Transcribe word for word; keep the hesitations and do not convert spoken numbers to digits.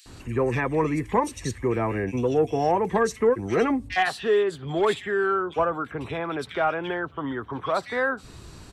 If you don't have one of these pumps, just go down in the local auto parts store and rent them. Acids, moisture, whatever contaminants got in there from your compressed air,